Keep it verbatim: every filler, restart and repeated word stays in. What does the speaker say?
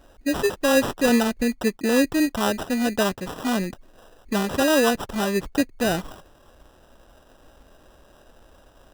This is Doris Jonathan Pickler in cards from her daughter's hand. Now shall I watch her with quick breath.